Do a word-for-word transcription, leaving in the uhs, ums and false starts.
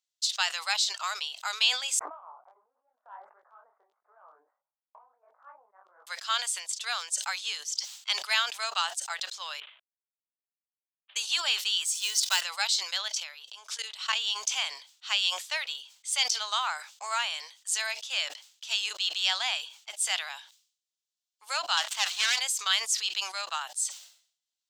by the Russian army are mainly small and medium-sized reconnaissance drones. Only a tiny number of reconnaissance drones are used, and ground robots are deployed. The U A Vs used by the Russian military include Haiying ten, Haiying thirty, Sentinel R, Orion, Zura-Kib, K U B B L A, et cetera. Robots have Uranus minesweeping robots.